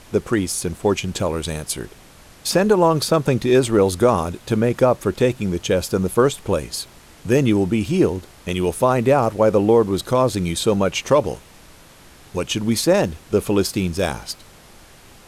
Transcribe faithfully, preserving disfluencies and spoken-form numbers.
the priests and fortune-tellers answered. "Send along something to Israel's God to make up for taking the chest in the first place. Then you will be healed, and you will find out why the Lord was causing you so much trouble." "What should we send?" the Philistines asked.